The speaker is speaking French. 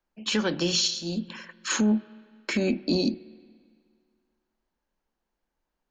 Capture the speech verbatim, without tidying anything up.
Lecture d'Aichi Fukui.